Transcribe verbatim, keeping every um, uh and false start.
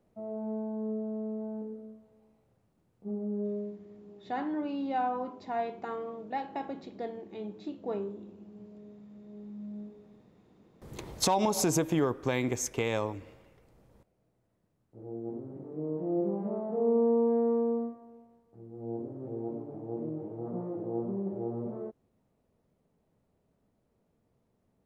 Shan Rui Yao Cai Tang, black pepper chicken, and Chi Kueh. It's almost as if you were playing a scale.